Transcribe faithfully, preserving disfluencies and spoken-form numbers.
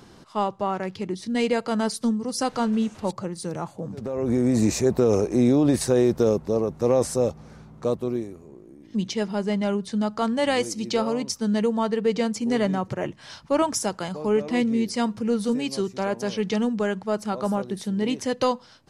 Խաղապահարակելություն է իրականացնում ռուսական մի փոքր զորախումբ։ Մինչև հազար իննսուն ությանները այս վիճահարույց տներում ադրբեջանցիներ են ապրել, որոնք սակայն խորհրդային միության փլուզումից ու տարածաշրջանում բռնկված հակամարտություններից հետո